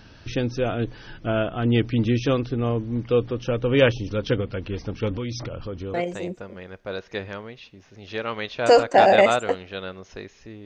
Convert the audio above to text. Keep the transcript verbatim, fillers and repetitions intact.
tysięcy, a, a nie pięćdziesiąt, no to, to trzeba to wyjaśnić, dlaczego tak jest, na przykład boiska chodzi o... Tem também, né? Parece que é realmente isso. Em, geralmente a cada varão, já, né? Não sei se